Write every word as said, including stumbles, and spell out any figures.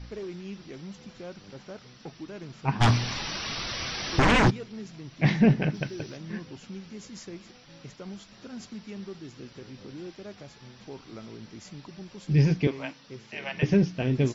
prevenir, diagnosticar, tratar o curar enfermedades. El viernes veintiuno de octubre del año dos mil dieciséis estamos transmitiendo desde el territorio de Caracas por la noventa y cinco punto cinco. Dices que Evanescence también te